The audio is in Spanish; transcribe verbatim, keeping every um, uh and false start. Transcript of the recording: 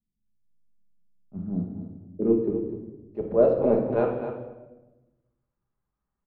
Ujú. Pero que, que puedas conectar